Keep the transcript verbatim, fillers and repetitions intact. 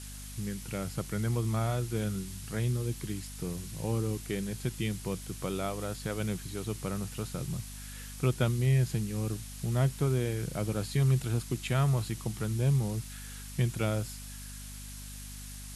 Mientras aprendemos más del reino de Cristo, oro que en este tiempo tu palabra sea beneficioso para nuestras almas. Pero también, Señor, un acto de adoración mientras escuchamos y comprendemos, mientras